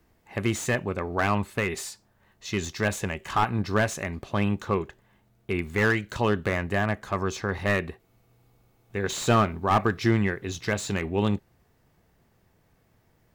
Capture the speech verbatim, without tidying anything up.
heavy-set with a round face. She is dressed in a cotton dress and plain coat. A varied-colored bandana covers her head. Their son, Robert Junior, is dressed in a woolen